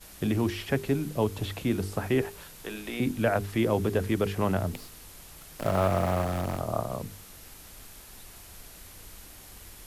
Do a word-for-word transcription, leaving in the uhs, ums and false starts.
اللي هو الشكل أو التشكيل الصحيح اللي لعب فيه أو بدأ فيه برشلونة أمس. آه